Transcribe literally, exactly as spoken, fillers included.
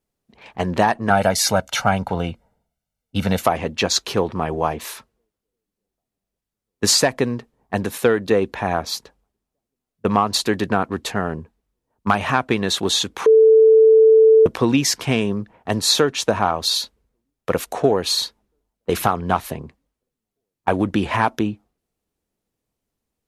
And that night I slept tranquilly, even if I had just killed my wife. The second and the third day passed. The monster did not return. My happiness was supreme. The police came and searched the house, but of course, they found nothing. I would be happy